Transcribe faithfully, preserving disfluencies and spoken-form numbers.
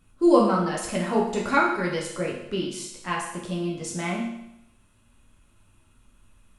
"Who among us can hope to conquer this great beast?" asked the king in dismay.